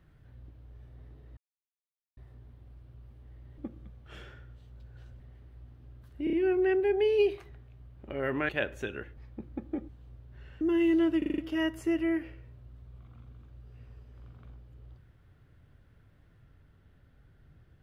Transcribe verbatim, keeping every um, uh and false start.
You remember me? Or my cat sitter? Am I another cat sitter?